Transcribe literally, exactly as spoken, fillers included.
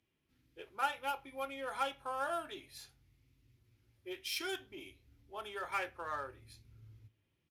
It might not be one of your high priorities. It should be one of your high priorities.